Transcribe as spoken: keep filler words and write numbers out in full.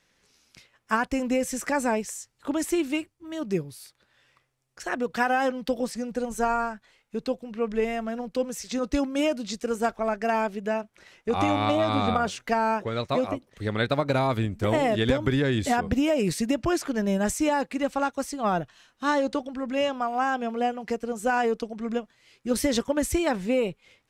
a atender esses casais. Comecei a ver, meu Deus, sabe, o cara, eu não tô conseguindo transar, eu tô com um problema, eu não tô me sentindo, eu tenho medo de transar com ela grávida, eu tenho ah, medo de machucar. Quando ela tava, tenho... Porque a mulher tava grávida, então, é, e ele então, abria isso. É, abria isso. E depois que o neném nascia, eu queria falar com a senhora. Ah, eu tô com um problema lá, minha mulher não quer transar, eu tô com um problema. E, ou seja, comecei a ver